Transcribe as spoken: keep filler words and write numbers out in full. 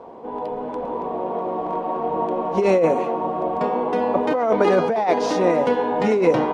Yeah, affirmative action, yeah.